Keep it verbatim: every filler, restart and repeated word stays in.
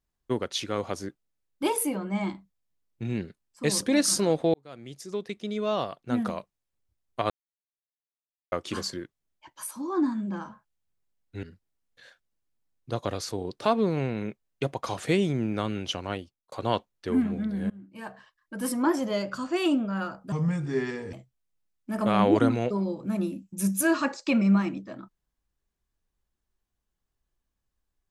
量が違うはず。ですよね。うん。エスそう、プレッだから、ソの方が密度的には、なうん。んか、あ、気があ、する。やっぱそうなんだ。うん。だからそう、多分、やっぱカフェインなんじゃないかなってうんう思うね。んうん。いや、私マジでカフェインがダメで、なんかもうああ、飲俺も。むと、何頭痛、吐き気、めまいみたいな。